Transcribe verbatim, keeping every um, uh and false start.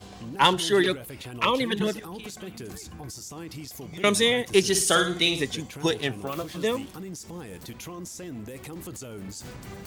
I'm sure you'll, I don't even know if all perspectives on society's, you know what I'm saying? It's just certain things that you put in front of them. Uninspired to transcend their comfort zones.